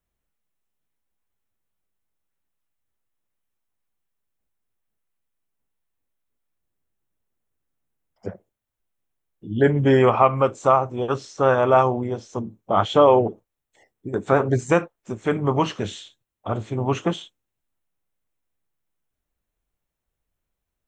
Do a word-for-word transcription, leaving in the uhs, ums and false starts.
الليمبي محمد سعد يسطا، يا لهوي يسطا بعشقه. ف- بالذات فيلم بوشكاش. عارف فيلم بوشكاش؟